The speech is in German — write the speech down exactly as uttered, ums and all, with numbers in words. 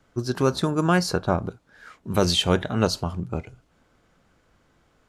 Situation gemeistert habe und was ich heute anders machen würde.